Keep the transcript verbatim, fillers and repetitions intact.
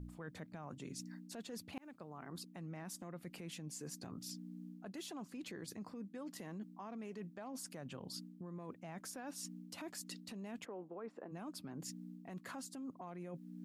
software technologies, such as panic alarms and mass notification systems. Additional features include built-in automated bell schedules, remote access, text to natural voice announcements, and custom audio